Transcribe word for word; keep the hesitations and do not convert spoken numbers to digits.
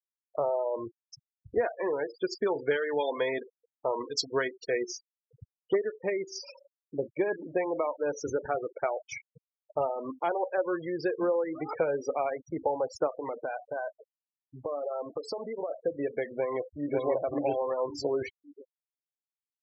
Um, yeah, anyways, just feels very well made. Um, it's a great case. Gator case, the good thing about this is it has a pouch. Um, I don't ever use it really because I keep all my stuff in my backpack. But um, for some people that could be a big thing if you just want to have an all-around solution.